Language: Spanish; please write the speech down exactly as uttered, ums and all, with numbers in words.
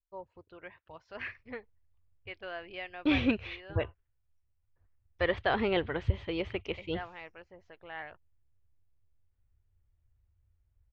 o futuro esposo, que todavía no ha aparecido. Bueno, pero estamos en el proceso, yo sé que sí. Estamos en el proceso, claro.